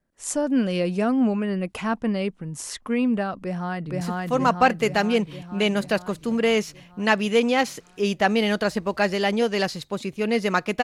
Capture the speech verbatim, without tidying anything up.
Suddenly, a young woman in a cap and apron screamed out behind, behind, Forma behind, parte behind, también behind, de nuestras costumbres navideñas y también en otras épocas del año de las exposiciones de maquetas